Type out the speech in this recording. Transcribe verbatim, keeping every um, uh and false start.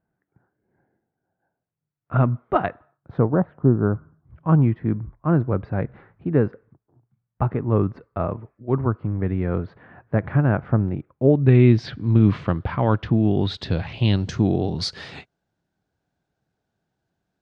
Um, but, so Rex Kruger on YouTube, on his website, he does bucket loads of woodworking videos that kind of from the old days move from power tools to hand tools.